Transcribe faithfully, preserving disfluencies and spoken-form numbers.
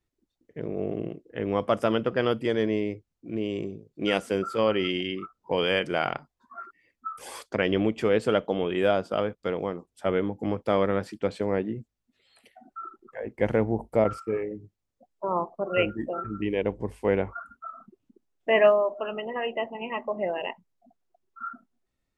en un, en un apartamento que no tiene ni, ni, ni ascensor y joder, la, extraño mucho eso, la comodidad, ¿sabes? Pero bueno, sabemos cómo está ahora la situación allí. Hay que rebuscarse Oh, el, di- correcto. el dinero por fuera. Pero por lo menos la habitación es acogedora.